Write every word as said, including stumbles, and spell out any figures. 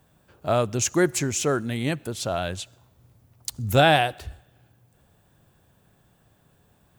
Uh, the Scriptures certainly emphasize that